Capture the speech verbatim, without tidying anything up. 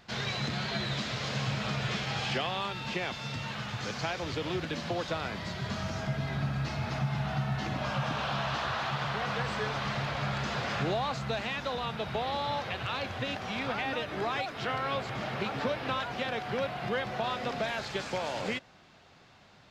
Shawn Kemp. The title has eluded him four times. Lost the handle on the ball, and I think you had it right, Charles. He could not get a good grip on the basketball.